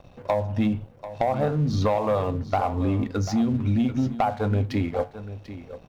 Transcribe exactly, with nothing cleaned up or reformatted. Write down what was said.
of the Hohenzollern family assumed legal paternity of